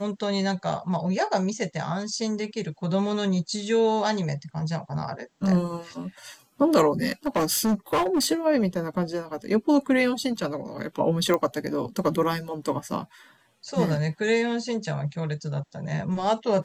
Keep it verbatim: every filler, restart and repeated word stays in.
本当になんか、まあ親が見せて安心できる子供の日常アニメって感じなのかな、あれっうて。ーん。なんだろうね。なんかすっごい面白いみたいな感じじゃなかった。よっぽどクレヨンしんちゃんの方がやっぱ面白かったけど、とかドラえもんとかさ。ね。そうだね。クレヨンしんちゃんは強烈だったね。まああとは